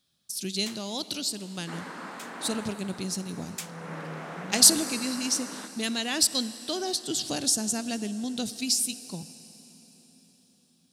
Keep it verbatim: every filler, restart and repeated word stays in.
destruyendo a otro ser humano solo porque no piensan igual. A eso es lo que Dios dice: me amarás con todas tus fuerzas. Habla del mundo físico.